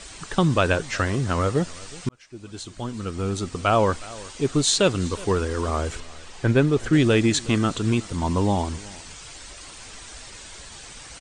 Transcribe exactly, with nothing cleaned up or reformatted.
come by that train, however. Much to the disappointment of those at the Bower, it was seven before they arrived, and then the three ladies came out to meet them on the lawn.